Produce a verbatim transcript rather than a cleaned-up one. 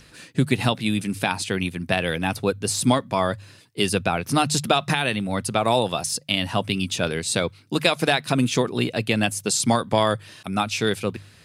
who could help you even faster and even better. And that's what the Smart Bar is about. It's not just about Pat anymore. It's about all of us and helping each other. So look out for that coming shortly. Again, that's the Smart Bar. I'm not sure if it'll be